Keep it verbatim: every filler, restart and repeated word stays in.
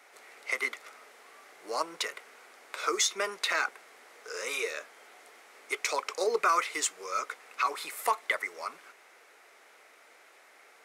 headed Wanted, Postman Tap, there. It talked all about his work, how he fucked everyone,